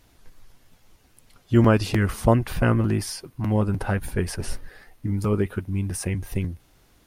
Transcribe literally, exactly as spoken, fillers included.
You might hear "font families" more than typefaces, even though they could mean the same thing.